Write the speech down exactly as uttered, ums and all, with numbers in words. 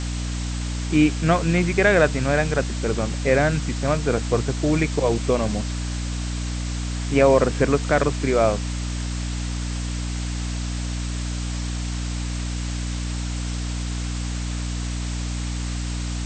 Y no, ni siquiera gratis, no eran gratis, perdón, eran sistemas de transporte público autónomos y aborrecer los carros privados.